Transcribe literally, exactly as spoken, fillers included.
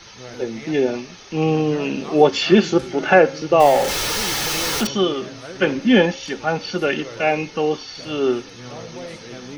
本地人，嗯，我其实不太知道，就是本地人喜欢吃的，一般都是